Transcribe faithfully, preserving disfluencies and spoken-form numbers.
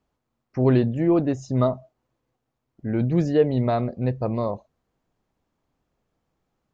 Pour les duodécimains, le douzième imam n'est pas mort.